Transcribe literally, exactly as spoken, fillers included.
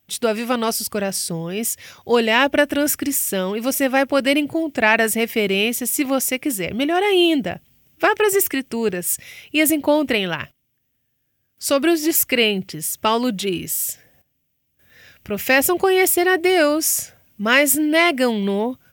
do Aviva Nossos Corações, olhar para a transcrição e você vai poder encontrar as referências se você quiser. Melhor ainda, vá para as Escrituras e as encontrem lá. Sobre os descrentes, Paulo diz: professam conhecer a Deus, mas negam-no